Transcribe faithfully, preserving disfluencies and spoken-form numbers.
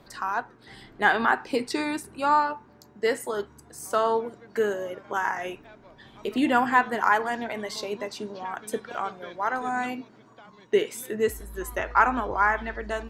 top. Now in my pictures, y'all, this looked so good. Like, if you don't have the eyeliner in the shade that you want to put on your waterline, this this is the step. I don't know why I've never done